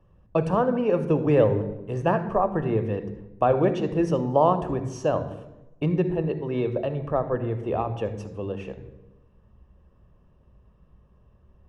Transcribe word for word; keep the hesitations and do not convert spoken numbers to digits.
Autonomy of the will is that property of it by which it is a law to itself, independently of any property of the objects of volition.